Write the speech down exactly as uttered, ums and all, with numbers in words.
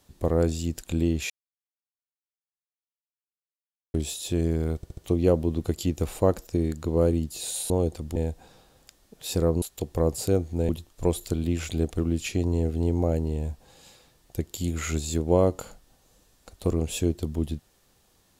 паразит, клещ. То есть, то я буду какие-то факты говорить, но это будет все равно стопроцентно будет просто лишь для привлечения внимания таких же зевак, которым все это будет